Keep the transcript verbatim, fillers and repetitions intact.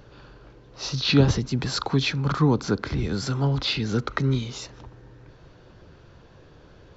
сейчас я тебе скотчем рот заклею замолчи заткнись